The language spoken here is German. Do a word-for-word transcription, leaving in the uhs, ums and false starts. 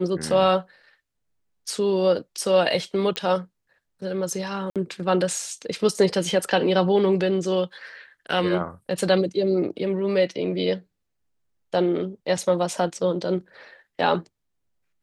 so Mhm. zur zu zur echten Mutter. Sie dann immer so: „Ja, und wir waren das ich wusste nicht, dass ich jetzt grad in ihrer Wohnung bin“, so, ähm, Ja. als sie dann mit ihrem ihrem Roommate irgendwie dann erst mal was hat so und dann ja.